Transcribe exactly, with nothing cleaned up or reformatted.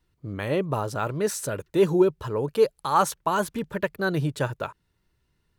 मैं बाजार में सड़ते हुए फलों के आस पास भी फटकना नहीं चाहता।